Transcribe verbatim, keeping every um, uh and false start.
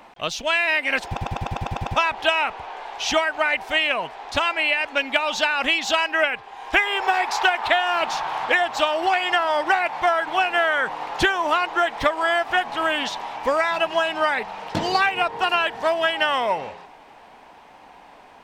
A swing, and it's popped up. Short right field. Tommy Edman goes out. He's under it. He makes the catch. It's a Waino Redbird winner. two hundred career victories for Adam Wainwright. Light up the night for Waino.